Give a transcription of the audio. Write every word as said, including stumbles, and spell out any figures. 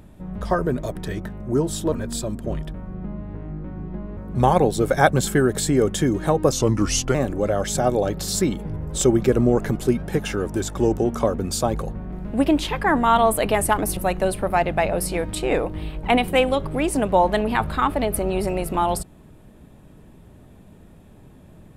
Carbon uptake will slow at some point. Models of atmospheric C O two help us understand what our satellites see, so we get a more complete picture of this global carbon cycle. We can check our models against atmospheres like those provided by O C O two, and if they look reasonable, then we have confidence in using these models.